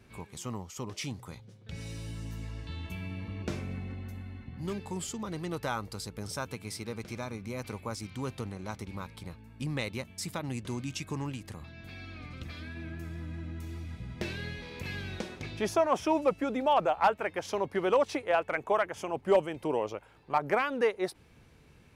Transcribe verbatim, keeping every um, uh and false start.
Ecco che sono solo cinque. Non consuma nemmeno tanto se pensate che si deve tirare dietro quasi due tonnellate di macchina. In media si fanno i dodici con un litro. Ci sono S U V più di moda, altre che sono più veloci e altre ancora che sono più avventurose, ma grande esperienza